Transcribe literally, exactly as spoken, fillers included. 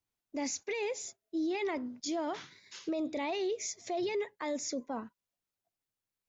Després hi he anat jo mentre ells feien el sopar.